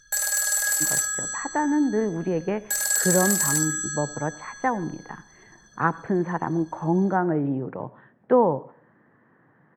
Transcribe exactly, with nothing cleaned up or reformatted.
것이죠. 사단은 늘 우리에게 그런 방법으로 찾아옵니다. 아픈 사람은 건강을 이유로, 또